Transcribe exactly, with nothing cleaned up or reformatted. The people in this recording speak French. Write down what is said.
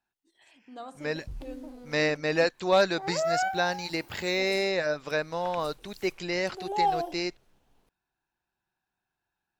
Non, c'est Mais, le- vrai que mais, mais là, toi, le business plan, il est prêt, euh, vraiment, euh, tout est clair, tout est noté.